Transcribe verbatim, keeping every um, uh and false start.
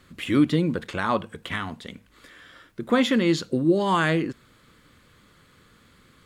computing, but cloud accounting. The question is, why